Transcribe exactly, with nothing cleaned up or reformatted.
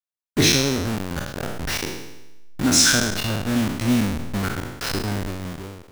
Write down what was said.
اشاره به همین مطلب میشه مسخره کردن دین و شدن